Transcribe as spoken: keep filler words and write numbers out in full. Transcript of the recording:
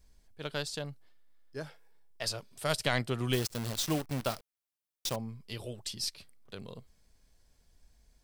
Peter Christian. Ja. Altså, første gang, da du læste den her, slog den der som erotisk på den måde?